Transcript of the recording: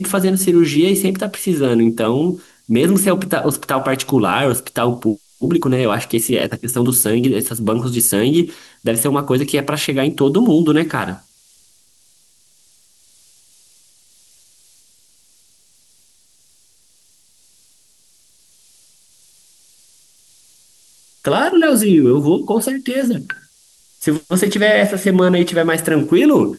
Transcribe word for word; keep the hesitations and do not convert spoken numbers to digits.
fazendo cirurgia e sempre tá precisando. Então, mesmo se é hospital, hospital particular, hospital público, né? Eu acho que esse, essa questão do sangue, esses bancos de sangue, deve ser uma coisa que é pra chegar em todo mundo, né, cara? Claro, Leozinho, eu vou com certeza. Se você tiver essa semana aí tiver mais tranquilo,